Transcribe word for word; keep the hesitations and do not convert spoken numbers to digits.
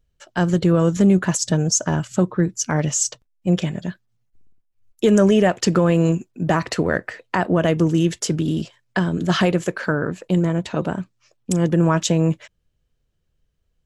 of the duo, The New Customs, a folk roots artist in Canada. In the lead up to going back to work at what I believe to be um, the height of the curve in Manitoba, I'd been watching